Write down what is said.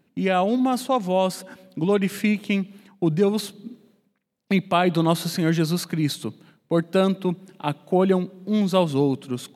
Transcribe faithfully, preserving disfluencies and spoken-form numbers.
e a uma só voz glorifiquem o Deus e Pai do nosso Senhor Jesus Cristo. Portanto, acolham uns aos outros